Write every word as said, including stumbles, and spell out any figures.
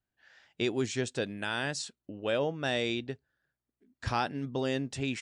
It was just a nice, well-made cotton blend t-shirt